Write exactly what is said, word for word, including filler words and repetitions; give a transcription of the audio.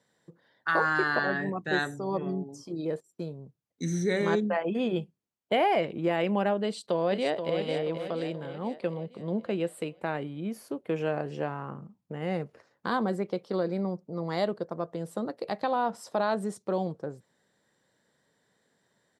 Como que pode Ah, uma tá pessoa bom. mentir assim? Mas Gen aí é, e aí moral da história, eh, eu falei: "Não, que eu nunca nunca ia aceitar isso", que eu já já, né, "Ah, mas é que aquilo ali não não era o que eu estava pensando", aque aquelas frases prontas.